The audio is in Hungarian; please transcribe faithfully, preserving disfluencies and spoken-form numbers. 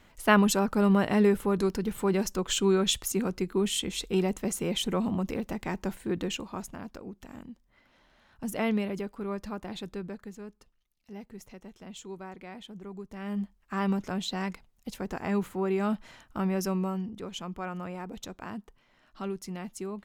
Számos alkalommal előfordult, hogy a fogyasztók súlyos, pszichotikus és életveszélyes rohamot éltek át a fürdősó használata után. Az elmére gyakorolt hatása többek között leküzdhetetlen sóvárgás a drog után, álmatlanság, egyfajta eufória, ami azonban gyorsan paranoiába csap át, halucinációk